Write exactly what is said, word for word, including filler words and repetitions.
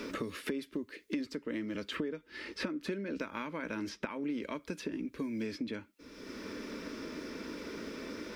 på Facebook, Instagram eller Twitter, samt tilmeld dig Arbejderens daglige opdatering på Messenger.